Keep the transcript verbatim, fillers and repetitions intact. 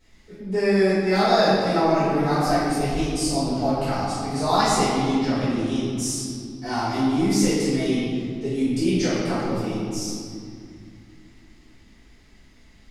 The the other thing I wanted to bring up, Zach, was the hits on the podcast, because I said you didn't drop any hints, um, and you said to me that you did drop a couple of hints.